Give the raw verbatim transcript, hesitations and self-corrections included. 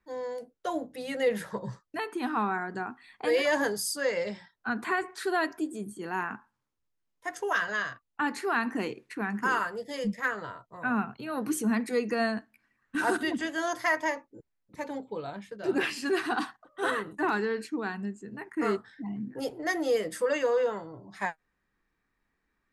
嗯，逗逼那种，那挺好玩儿的。哎，那嘴也很碎。啊，他出到第几集啦？它出完了啊，出完可以，出完可以。啊，你可以看了。嗯嗯，因为我不喜欢追更。啊，对，追更太太太痛苦了，是是的，的，是的，嗯最好就是出完的剧，那可以嗯，看一下。你那你除了游泳还